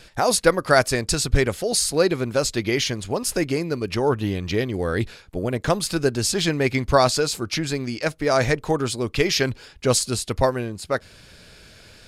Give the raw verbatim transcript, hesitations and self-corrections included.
House Democrats anticipate a full slate of investigations once they gain the majority in January, but when it comes to the decision-making process for choosing the F B I headquarters location, Justice Department Inspector